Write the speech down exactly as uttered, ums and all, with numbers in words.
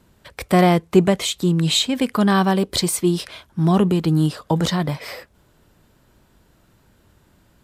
které tibetští mniši vykonávali při svých morbidních obřadech.